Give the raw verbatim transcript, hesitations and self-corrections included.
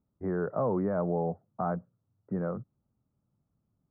hear, oh yeah, well, I, you know,